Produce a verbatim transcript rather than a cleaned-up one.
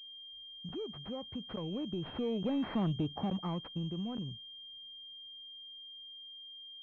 Jude draw picture wey dey show when sun dey come out in the morning.